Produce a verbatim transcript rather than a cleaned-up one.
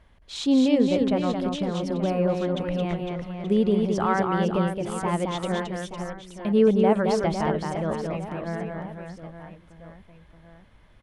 She knew that General Kitchener was away over in Japan, leading his army against the savage Turks, and he would never step out of Skills for her.